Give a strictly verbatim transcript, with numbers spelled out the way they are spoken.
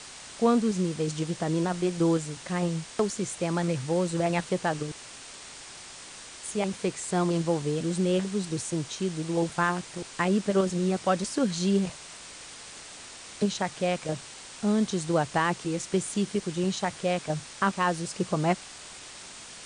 Quando os níveis de vitamina B doze caem, o sistema nervoso é afetado. Se a infecção envolver os nervos do sentido do olfato, a hiperosmia pode surgir. Enxaqueca. Antes do ataque específico de enxaqueca, há casos que começam